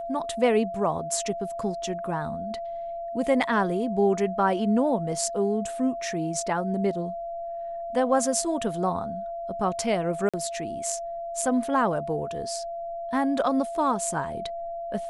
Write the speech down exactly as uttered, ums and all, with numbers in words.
not very broad strip of cultured ground, with an alley bordered by enormous old fruit trees down the middle. There was a sort of lawn, a parterre of rose trees, some flower borders, and on the far side, a